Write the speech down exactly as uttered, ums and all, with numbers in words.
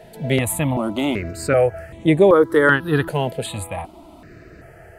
be a similar game. So you go out there and it accomplishes that.